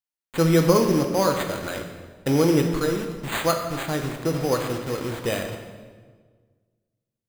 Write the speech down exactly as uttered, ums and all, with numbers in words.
So he abode in the forest that night, and when he had prayed, he slept beside his good horse until it was day.